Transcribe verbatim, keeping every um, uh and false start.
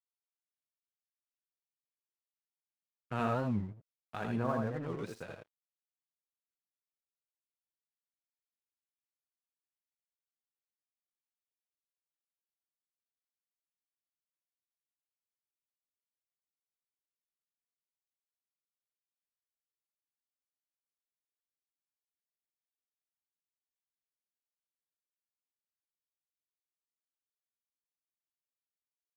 Um, uh, you know, I never noticed that.